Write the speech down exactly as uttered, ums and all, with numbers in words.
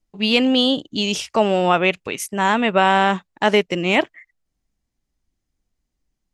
vi en mí y dije como, a ver, pues nada me va a detener.